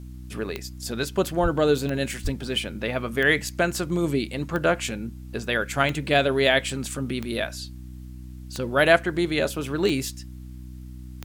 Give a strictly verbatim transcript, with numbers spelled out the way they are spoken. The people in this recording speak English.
released. So this puts Warner Brothers in an interesting position. They have a very expensive movie in production as they are trying to gather reactions from B V S. So right after B V S was released,